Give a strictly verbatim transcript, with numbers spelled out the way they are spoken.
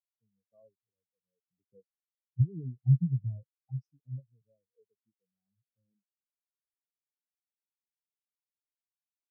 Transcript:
in mythology like that notion because really I think about I see I know there's a lot of older people now and